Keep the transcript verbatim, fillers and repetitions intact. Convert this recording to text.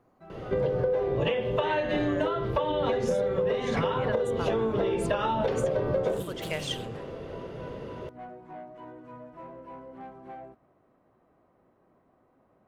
But if I do not find her, then I will surely die. Podcast.